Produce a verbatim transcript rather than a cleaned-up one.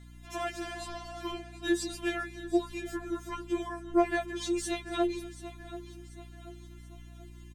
This is Mary walking from the front door right after she sang honey.